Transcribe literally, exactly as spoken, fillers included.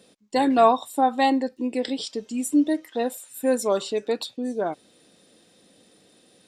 Dennoch verwendeten Gerichte diesen Begriff für solche Betrüger.